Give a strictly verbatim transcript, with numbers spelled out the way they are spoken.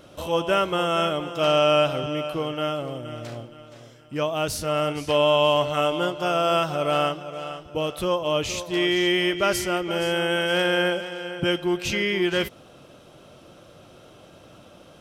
خودمم قهر میکنم یا اصلا با همه قهرم، با تو آشتی بسمه بگو کی رفیق